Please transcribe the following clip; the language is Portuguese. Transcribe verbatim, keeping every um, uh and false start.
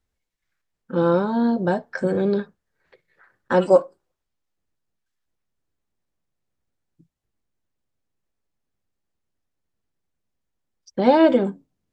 Ah, bacana. Agora, sério?